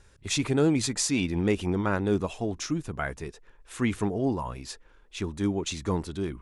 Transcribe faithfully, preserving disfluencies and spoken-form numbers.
If she can only succeed in making the man know the whole truth about it, free from all lies, she'll do what she's gone to do.